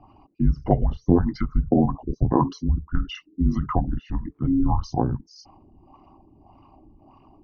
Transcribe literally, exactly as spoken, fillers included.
He has published scientific articles about sleep pitch, music cognition, and neuroscience.